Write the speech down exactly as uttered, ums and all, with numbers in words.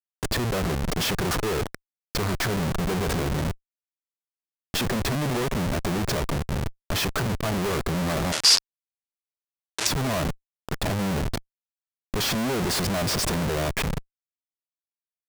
Too badly that she could afford, so her children could live with her again. She continued working at the retail company, as she couldn't find work anywhere else. This went on for ten years, but she knew this was not a sustainable option.